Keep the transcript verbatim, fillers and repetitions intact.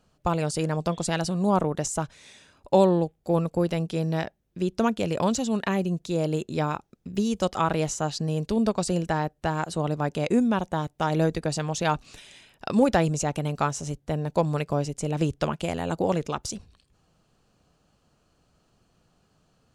paljon siinä, mutta onko siellä sun nuoruudessa ollut, kun kuitenkin viittomakieli on se sun äidinkieli ja viitot arjessas, niin tuntuiko siltä, että sua oli vaikea ymmärtää tai löytyykö semmoisia muita ihmisiä, kenen kanssa sitten kommunikoisit sillä viittomakielellä, kun olit lapsi?